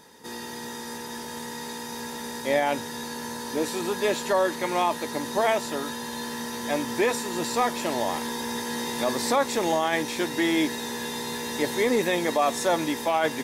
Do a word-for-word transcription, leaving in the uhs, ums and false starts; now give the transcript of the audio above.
And this is the discharge coming off the compressor, and this is the suction line. Now the suction line should be, if anything, about seventy-five